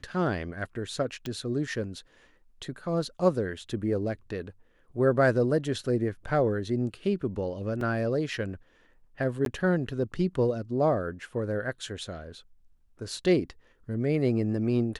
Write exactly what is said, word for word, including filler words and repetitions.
time after such dissolutions to cause others to be elected, whereby the legislative powers incapable of annihilation have returned to the people at large for their exercise, the state remaining in the meantime